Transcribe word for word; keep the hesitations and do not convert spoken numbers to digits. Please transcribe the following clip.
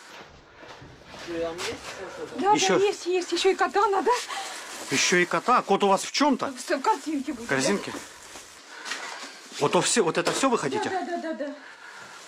Да, еще... да, есть, есть. Еще и кота надо. Еще и кота? А кот у вас в чем-то? В корзинке будет. В корзинке? Да? Вот, все, вот это все вы хотите? Да, да, да, да.